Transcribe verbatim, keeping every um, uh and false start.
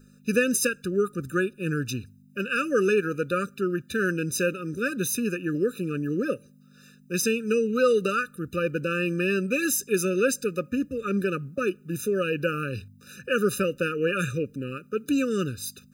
He then set to work with great energy. An hour later, the doctor returned and said, "I'm glad to see that you're working on your will." "This ain't no will, Doc," replied the dying man. "This is a list of the people I'm going to bite before I die." Ever felt that way? I hope not, but be honest.